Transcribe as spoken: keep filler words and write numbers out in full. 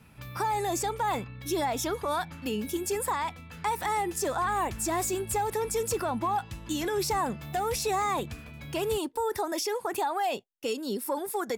快乐相伴，热爱生活，聆听精彩。F M 九二二嘉兴交通经济广播，一路上都是爱，给你不同的生活调味，给你丰富的